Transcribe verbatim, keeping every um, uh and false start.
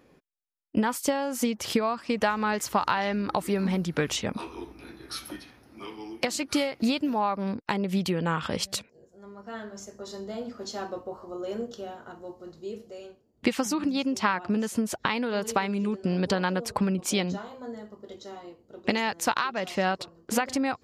Nastja sieht Georgi damals vor allem auf ihrem Handybildschirm. Er schickt ihr jeden Morgen eine Videonachricht. Wir versuchen jeden Tag mindestens ein oder zwei Minuten miteinander zu kommunizieren. Wenn er zur Arbeit fährt, sagt er mir